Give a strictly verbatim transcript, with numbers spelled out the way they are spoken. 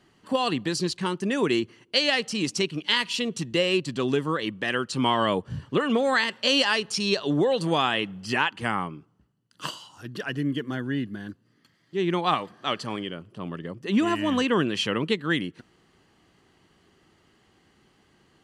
Quality business continuity, A I T is taking action today to deliver a better tomorrow. Learn more at A I T worldwide dot com. Oh, I didn't get my read, man. Yeah, you know, oh, oh, telling you to tell them where to go. You have yeah. one later in the show. Don't get greedy.